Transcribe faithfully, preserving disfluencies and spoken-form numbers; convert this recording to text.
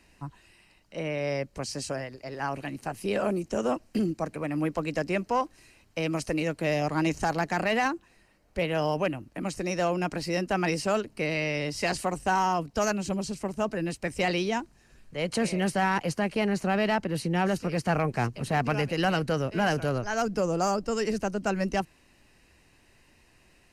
eh, pues eso, el, el, la organización y todo, porque bueno, en muy poquito tiempo hemos tenido que organizar la carrera, pero bueno, hemos tenido una presidenta, Marisol, que se ha esforzado, todas nos hemos esforzado, pero en especial ella. De hecho, eh, si no está está aquí a nuestra vera, pero si no hablas sí, porque está ronca. O sea, porque te, lo ha dado todo, lo ha dado todo. Lo ha dado todo, lo ha dado todo y está totalmente a...